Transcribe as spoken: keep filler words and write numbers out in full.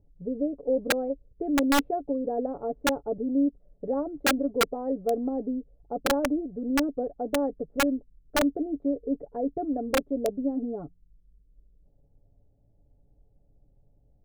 विवेक ओबरॉय ते मनीषा कोइराला आसेआ अभिनीत रामचंद्र गोपाल वर्मा दी अपराधी दुनिया पर आधारत फिल्म कंपनी च इक आइटम नंबर च लब्भियां हियां।